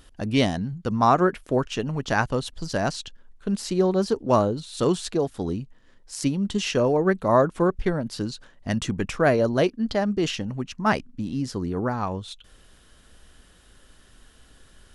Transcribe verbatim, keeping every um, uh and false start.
Again, the moderate fortune which Athos possessed, concealed as it was so skilfully, seemed to show a regard for appearances and to betray a latent ambition which might be easily aroused.